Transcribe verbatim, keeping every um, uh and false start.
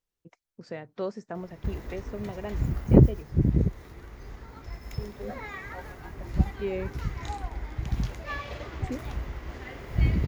O sea, todos estamos aquí, ustedes son más grandes, en serio. Entonces, ¿sí?